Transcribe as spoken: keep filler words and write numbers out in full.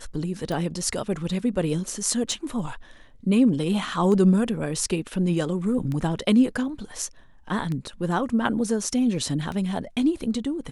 believe that I have discovered what everybody else is searching for, namely how the murderer escaped from the Yellow Room without any accomplice, and without Mademoiselle Stangerson having had anything to do with it.